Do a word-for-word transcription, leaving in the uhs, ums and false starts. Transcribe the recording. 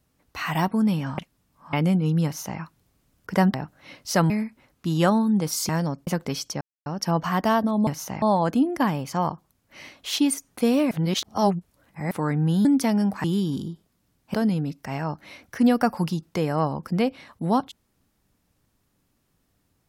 바라보네요 라는 의미였어요. 그 다음 somewhere beyond the sea 해석되시죠? 저 바다 너머였어요. 어딘가에서 she's there oh, for me 문장은 과연 어떤 의미일까요? 그녀가 거기 있대요. 근데 what